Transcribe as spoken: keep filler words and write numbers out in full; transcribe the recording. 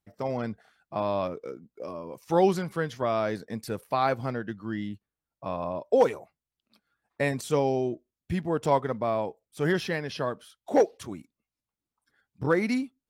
throwing uh, uh, frozen French fries into five hundred degree uh, oil. And so people are talking about, so here's Shannon Sharp's quote tweet. Brady